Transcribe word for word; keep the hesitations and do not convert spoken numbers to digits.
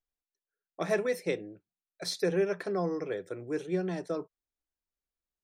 Oherwydd hyn, ystyrir y canolrif yn wirioneddol